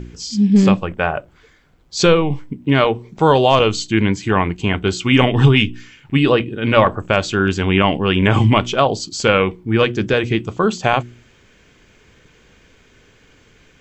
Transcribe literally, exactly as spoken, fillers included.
mm-hmm. stuff like that. So, you know, for a lot of students here on the campus, we don't really, we like know our professors and we don't really know much else. So we like to dedicate the first half